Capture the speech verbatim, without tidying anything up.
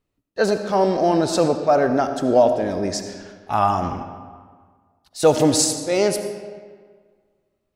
Doesn't come on a silver platter, not too often at least. Um, so from Span's